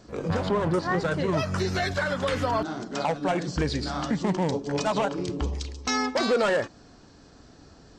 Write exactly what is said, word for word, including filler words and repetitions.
Just one of those things I do. I'll fly to places. That's what. What's going on here?